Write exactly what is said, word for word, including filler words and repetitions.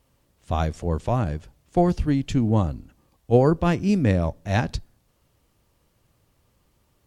five four five, four three two one or by email at